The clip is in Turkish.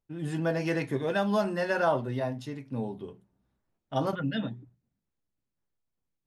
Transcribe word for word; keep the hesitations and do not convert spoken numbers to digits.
Üzülmene gerek yok. Önemli olan neler aldı. Yani içerik ne oldu. Anladın değil mi?